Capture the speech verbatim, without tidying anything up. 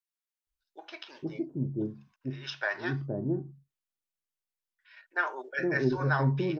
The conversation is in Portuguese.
O que é quinta? O que é quinta? Espanha? Espanha? Não, é, é zona alpina.